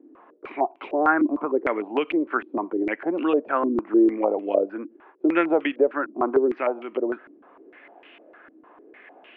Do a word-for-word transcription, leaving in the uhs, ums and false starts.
cl- climb up it like I was looking for something, and I couldn't really tell in the dream what it was. And sometimes I'd be different on different sides of it, but it was